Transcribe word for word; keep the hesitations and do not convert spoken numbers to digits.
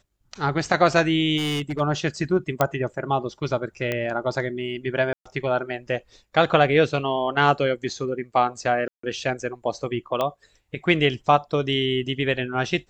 Ah, questa cosa di, di conoscersi tutti, infatti ti ho fermato, scusa, perché è una cosa che mi, mi preme particolarmente. Calcola che io sono nato e ho vissuto l'infanzia e l'adolescenza in un posto piccolo e quindi il fatto di, di vivere in una città